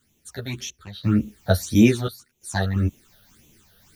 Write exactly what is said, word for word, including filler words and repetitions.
Gebet sprechen, was Jesus seinen